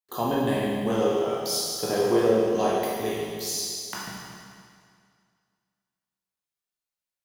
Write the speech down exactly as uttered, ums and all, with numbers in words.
Common name willowwurms for their willow-like leaves.